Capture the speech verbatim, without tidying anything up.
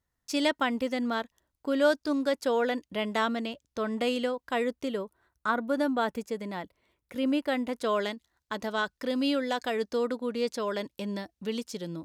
ചില പണ്ഡിതന്മാർ കുലോത്തുംഗ ചോളൻ രണ്ടാമനെ തൊണ്ടയിലോ കഴുത്തിലോ അർബുദം ബാധിച്ചതിനാൽ കൃമികണ്ഠ ചോളൻ അഥവാ കൃമിയുള്ള കഴുത്തോടുകൂടിയ ചോളൻ എന്ന് വിളിച്ചിരുന്നു.